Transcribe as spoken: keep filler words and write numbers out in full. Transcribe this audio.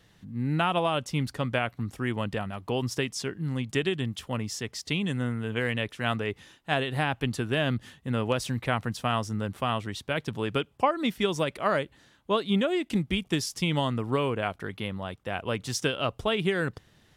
not a lot of teams come back from three one down. Now, Golden State certainly did it in twenty sixteen, and then in the very next round they had it happen to them in the Western Conference Finals and then Finals respectively. But part of me feels like, all right, well, you know you can beat this team on the road after a game like that. Like just a, a play here